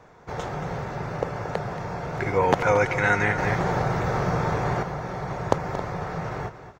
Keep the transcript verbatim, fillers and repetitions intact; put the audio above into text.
Big old pelican on there. there.